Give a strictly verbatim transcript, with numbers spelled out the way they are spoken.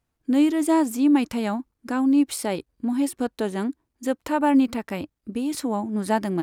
नैरोजा जि मायथाइयाव गावनि फिसाइ महेश भट्टजों जोबथा बारनि थाखाय बे श'आव नुजादोंमोन।